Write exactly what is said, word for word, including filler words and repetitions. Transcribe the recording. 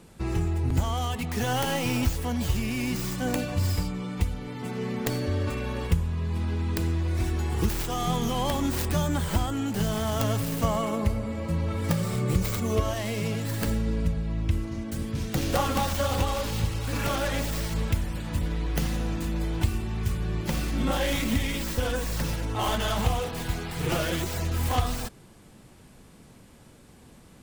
Na die kruis van Jesus, hoe sal ons kan hande val en zwijg? Daar was een hoofdkruis, my Jesus aan een hoofdkruis vast.